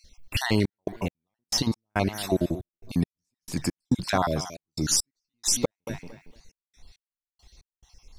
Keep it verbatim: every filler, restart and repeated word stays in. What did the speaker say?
came out in nineteen ninety-four and existed two times as a state.